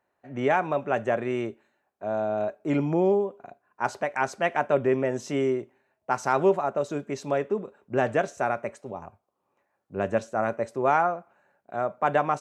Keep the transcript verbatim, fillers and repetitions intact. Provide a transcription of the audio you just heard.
Dia mempelajari uh, ilmu, aspek-aspek atau dimensi tasawuf atau sufisme itu belajar secara tekstual. Belajar secara tekstual uh, pada masa